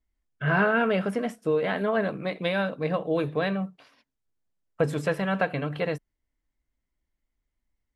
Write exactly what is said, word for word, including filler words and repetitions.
Ah, me dijo sin estudiar. No, bueno, me, me, dijo, me dijo, uy, bueno, pues usted se nota que no quiere